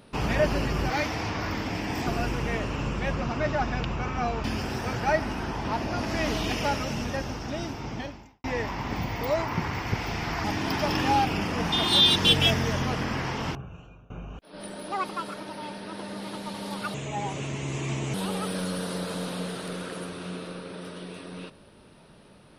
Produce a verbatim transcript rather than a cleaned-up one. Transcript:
मेरे से समझ सके मैं तो हमेशा हेल्प कर रहा हूँ। और गाइस आप लोग भी ऐसा लोग मिले तो प्लीज हेल्प कीजिए। तो आप लोग का प्यार